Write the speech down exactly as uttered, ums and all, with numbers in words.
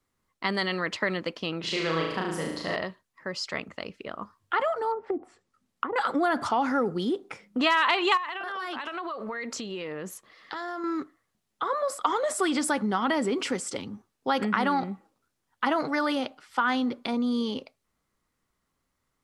And then in Return of the King, she really comes into her strength, I feel. I don't know if it's, I don't want to call her weak. Yeah, I, yeah, I don't know. Like, I don't know what word to use. Um, almost honestly, just like not as interesting. Like mm-hmm. I don't, I don't really find any